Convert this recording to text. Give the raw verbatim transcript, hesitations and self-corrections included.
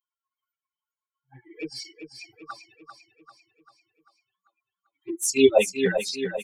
It's, it's, it's, it's, it's, it's, see, like, see, like, see, like,